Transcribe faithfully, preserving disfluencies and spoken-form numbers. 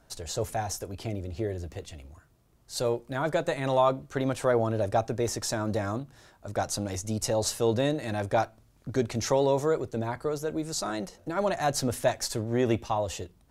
They're so fast that we can't even hear it as a pitch anymore. So now I've got the analog pretty much where I want it. I've got the basic sound down. I've got some nice details filled in, and I've got good control over it with the macros that we've assigned. Now I want to add some effects to really polish it